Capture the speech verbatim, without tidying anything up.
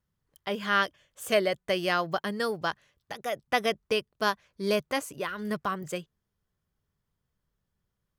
ꯑꯩꯍꯥꯛ ꯁꯦꯂꯠꯇ ꯌꯥꯎꯕ ꯑꯅꯧꯕ ꯇꯒꯠ ꯇꯒꯠ ꯇꯦꯛꯄ ꯂꯦꯇꯁ ꯌꯥꯝꯅ ꯄꯥꯝꯖꯩ꯫